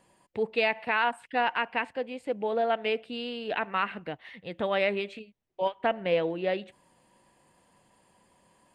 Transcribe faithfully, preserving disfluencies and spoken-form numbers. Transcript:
Porque a casca, a casca de cebola, ela meio que amarga. Então aí a gente bota mel. E aí, tipo,